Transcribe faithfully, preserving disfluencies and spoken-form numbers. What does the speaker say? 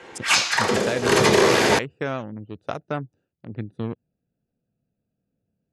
Das Getreide ist weicher und so zarter. Dann kannst du